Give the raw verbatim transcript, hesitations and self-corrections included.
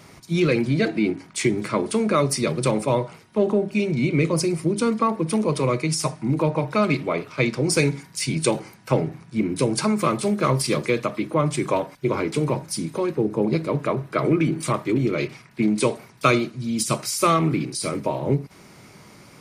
二零二一年全球宗教自由嘅狀況，報告建議美國政府將包括中國在內嘅十五個國家列為系統性、持續同嚴重侵犯宗教自由嘅特別關注國。呢個係中國自該報告一九九九年發表以嚟連續第二十三年上榜。